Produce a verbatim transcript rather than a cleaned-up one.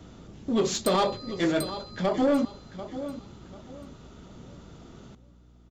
We'll stop in a couple of... couple of...